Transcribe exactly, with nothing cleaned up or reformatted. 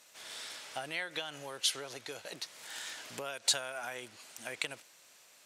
An air gun works really good, but uh, I, I can